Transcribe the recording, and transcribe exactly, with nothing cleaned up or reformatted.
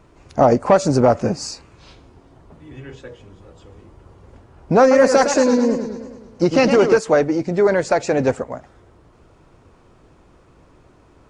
All right, questions about this? The intersection is not so neat. No, the intersection, you can't do it this way, but you can do intersection a different way.